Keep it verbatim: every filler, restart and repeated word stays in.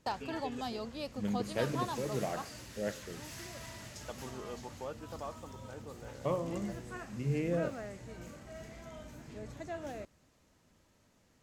자, 그리고 엄마 여기에 그 من 거지면 بورسعيد 하나 لبورسعيد 물어볼까? بالعكس رايح فين؟ طب بور- بورفؤاد دي تبع اصلا بورسعيد ولا ايه؟ اه آه. دي هي 물어봐야지. 여기 찾아봐야